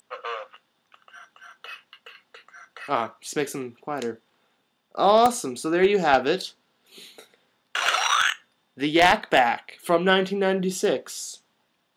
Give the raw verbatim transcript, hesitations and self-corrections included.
Ah, just makes them quieter. Awesome. So there you have it. The Yak Bak from nineteen ninety-six.